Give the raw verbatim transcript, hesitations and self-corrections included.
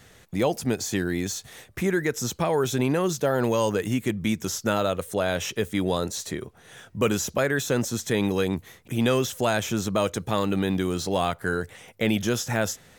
The Ultimate series, Peter gets his powers and he knows darn well that he could beat the snot out of Flash if he wants to. But his spider sense is tingling, he knows Flash is about to pound him into his locker, and he just has